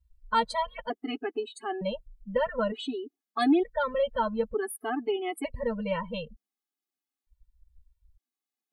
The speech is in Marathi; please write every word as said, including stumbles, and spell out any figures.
आचार्य अत्रे प्रतिष्ठानने दरवर्षी अनिल कांबळे काव्य पुरस्कार देण्याचे ठरवले आहे.